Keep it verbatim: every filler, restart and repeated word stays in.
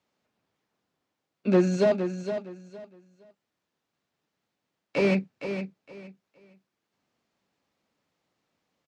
بالضبط، بالضبط، بالضبط، بالضبط. إيه، إيه، إيه، إيه؟